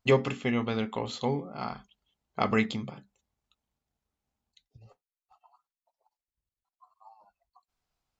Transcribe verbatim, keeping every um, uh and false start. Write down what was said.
Yo prefiero Better Call Saul a, a Breaking Bad.